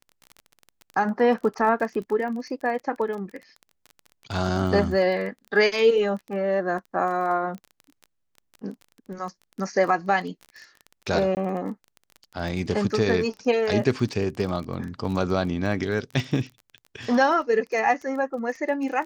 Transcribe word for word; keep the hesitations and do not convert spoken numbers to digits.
Antes escuchaba casi pura música hecha por hombres, Ah, desde Radiohead hasta, n- no, no sé, Bad Bunny. claro. Eh, Ahí te entonces fuiste, ahí dije, te fuiste de tema con, con Bad Bunny, nada que ver. no, pero es que a eso iba como ese era mi